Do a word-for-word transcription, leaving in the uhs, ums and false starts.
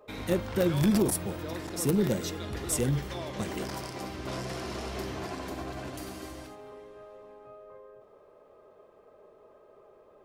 Это Google Spot. Всем удачи, всем побед!